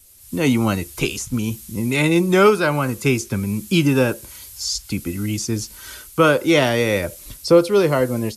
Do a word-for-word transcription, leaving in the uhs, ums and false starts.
No, you want to taste me. And, and it knows I want to taste them and eat it up. Stupid Reese's. But yeah, yeah, yeah. So it's really hard when there's